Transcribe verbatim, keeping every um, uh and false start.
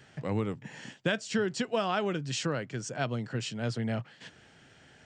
I would have. That's true too. Well, I would have destroyed because Abilene Christian, as we know.